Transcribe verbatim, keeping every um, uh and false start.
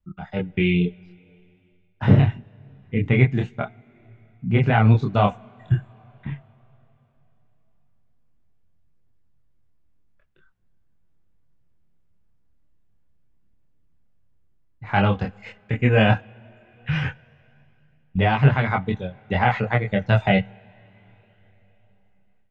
بحب ايه؟ انت جيت لي في جيت لي على نقطة ضعف. حلاوتك انت كده. دي احلى حاجة حبيتها، دي احلى حاجة اكلتها في حياتي.